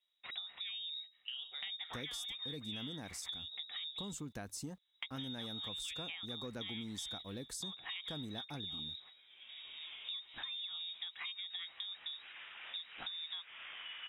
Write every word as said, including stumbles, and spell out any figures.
Tekst Regina Mynarska. Konsultacje Anna Jankowska, Jagoda Gumińska-Oleksy, Kamila Albin.